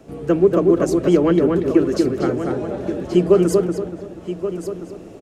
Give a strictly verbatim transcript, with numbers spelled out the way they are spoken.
The Muta Muta Sophia wanted to kill the chimpanzee. He got the he got the